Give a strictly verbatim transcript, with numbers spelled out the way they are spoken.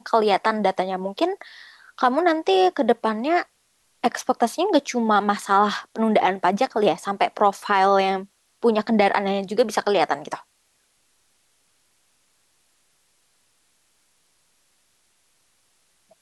kelihatan datanya. Mungkin kamu nanti ke depannya ekspektasinya nggak cuma masalah penundaan pajak kali ya, sampai profil yang punya kendaraannya juga bisa kelihatan gitu.